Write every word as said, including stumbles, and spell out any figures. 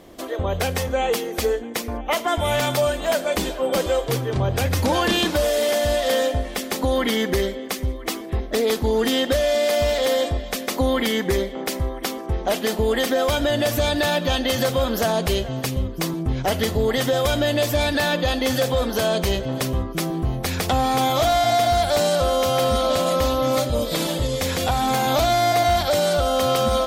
Kuribe, kuribe, eh kuribe, kuribe. Ati kuribe wamene sana tandize pomzake. Ati kuribe wamene sana tandize pomzake. Ah oh oh. Ah oh oh.